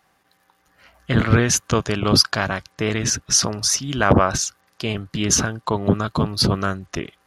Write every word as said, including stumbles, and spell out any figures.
El resto de los caracteres son sílabas que empiezan con una consonante.